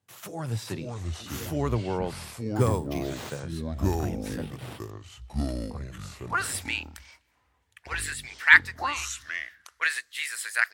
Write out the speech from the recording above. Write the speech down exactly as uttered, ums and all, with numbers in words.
for the city, for the, city. For the world. For Go, the Jesus says. Go, I am sending. Go, I am sending. What does this mean? What does this mean practically? What does this mean? What is it Jesus exactly